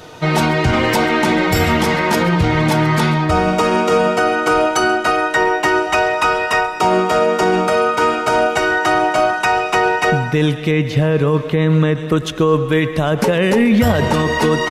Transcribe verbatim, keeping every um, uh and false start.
दिल के झरोखे में तुझको बिठा कर यादों को